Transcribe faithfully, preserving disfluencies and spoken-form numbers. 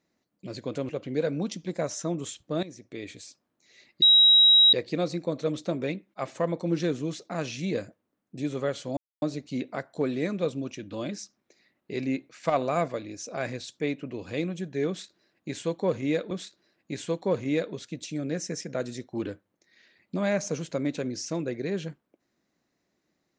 Nós encontramos a primeira multiplicação dos pães e peixes. E aqui nós encontramos também a forma como Jesus agia. Diz o verso onze que, acolhendo as multidões, ele falava-lhes a respeito do reino de Deus e socorria-os e socorria os que tinham necessidade de cura. Não é essa justamente a missão da igreja?